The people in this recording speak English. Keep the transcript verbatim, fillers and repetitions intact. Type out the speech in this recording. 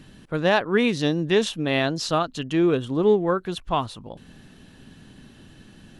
For that reason, this man sought to do as little work as possible.